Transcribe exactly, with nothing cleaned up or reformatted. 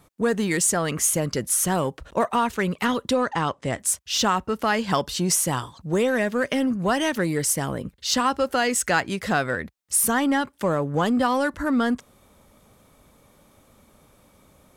Whether you're selling scented soap or offering outdoor outfits, Shopify helps you sell. Wherever and whatever you're selling, Shopify's got you covered. Sign up for a one dollar per month